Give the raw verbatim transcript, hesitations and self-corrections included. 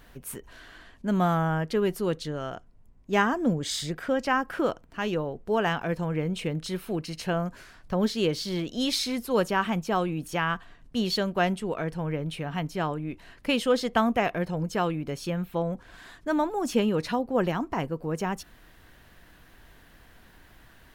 那么这位作者雅努什科扎克，他有波兰儿童人权之父之称，同时也是医师、作家和教育家，毕生关注儿童人权和教育，可以说是当代儿童教育的先锋。那么目前有超过两百个国家